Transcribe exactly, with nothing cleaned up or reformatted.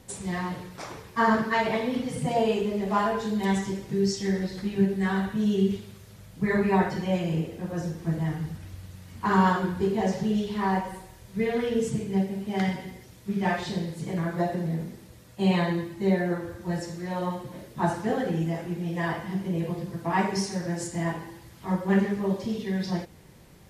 Cincinnati. Um, I, I need to say the Novato Gymnastic Boosters, we would not be where we are today if it wasn't for them. Um, because we had really significant reductions in our revenue. And there was a real possibility that we may not have been able to provide the service that our wonderful teachers like